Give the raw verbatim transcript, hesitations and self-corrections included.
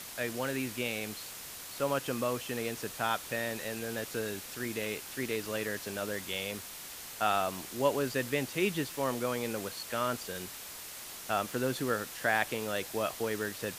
like one of these games, so much emotion against the top ten, and then it's a three day three days later it's another game. Um, what was advantageous for him going into Wisconsin, um, for those who are tracking like what Hoiberg said